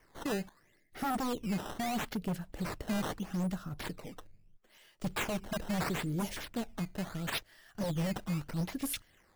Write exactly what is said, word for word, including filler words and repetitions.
Here, Handel was first to give up his purse behind the harpsichord. The two purses left their upper house and went out onto the